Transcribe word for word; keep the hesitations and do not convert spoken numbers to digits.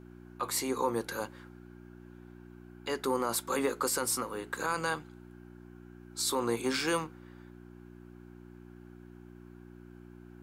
аксиометра. Это у нас проверка сенсорного экрана, сонный режим,